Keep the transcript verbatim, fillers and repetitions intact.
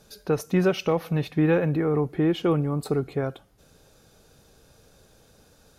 dass dieser Stoff nicht wieder in die Europäische Union zurückkehrt.